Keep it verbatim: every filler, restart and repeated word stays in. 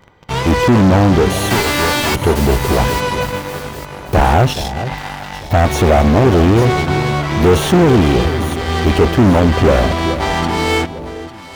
et tout le monde souffre autour de toi. Tâche, quand tu vas mourir, de sourire et que tout le monde pleure.